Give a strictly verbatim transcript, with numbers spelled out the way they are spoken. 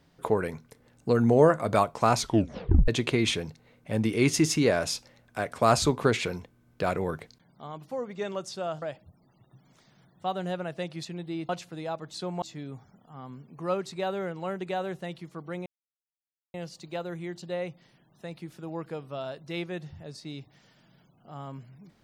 recording. Learn more about classical education and the A C C S at classical christian dot org. Uh, before we begin, let's uh, pray. Father in heaven, I thank you so much for the opportunity so much to um, grow together and learn together. Thank you for bringing us together here today. Thank you for the work of uh, David as he um,